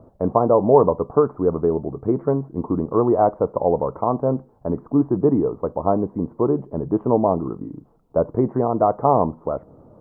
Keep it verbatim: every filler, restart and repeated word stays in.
and find out more about the perks we have available to patrons, including early access to all of our content and exclusive videos like behind-the-scenes footage and additional manga reviews. That's patreon dot com slash